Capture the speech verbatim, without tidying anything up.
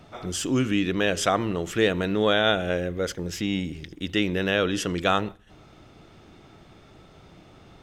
udvide med at samle nogle flere, men nu er, hvad skal man sige, ideen den er jo ligesom i gang.